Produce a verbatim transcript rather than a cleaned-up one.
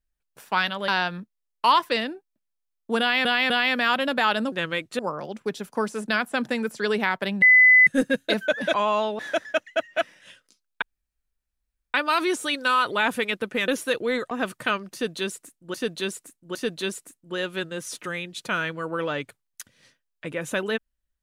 finally, um, often when I, I, I am out and about in the pandemic world, which of course is not something that's really happening now, if all... I'm obviously not laughing at the pandemic, that we have come to just to just to just live in this strange time where we're like, I guess I live